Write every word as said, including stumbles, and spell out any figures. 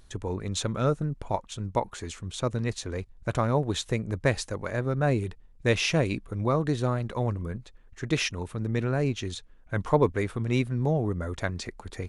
in some earthen pots and boxes from southern Italy that I always think the best that were ever made, their shape and well-designed ornament traditional from the Middle Ages, and probably from an even more remote antiquity.